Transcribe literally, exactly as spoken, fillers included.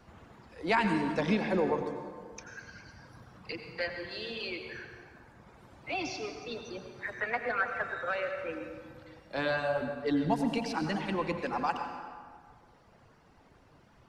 يعني التغيير حلو برضه. التغيير ماشي يا سيدي، هستناك لما تحب تغير تاني. آه المافن كيكس عندنا حلوه جدا، ابعتها.